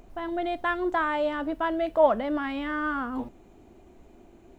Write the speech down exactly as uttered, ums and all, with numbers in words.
แป้งไม่ได้ตั้งใจอ่ะพี่ปั้นไม่โกรธได้ไหมอ่ะ